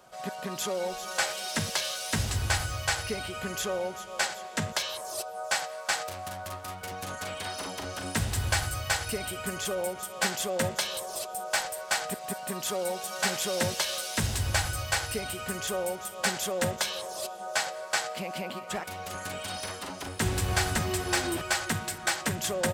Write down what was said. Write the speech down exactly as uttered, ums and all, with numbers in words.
Controlled. Can't keep controlled. Can't keep controlled. Controlled. Controlled. Controlled. Can't keep controlled. Controlled. Can't can't keep track. Control.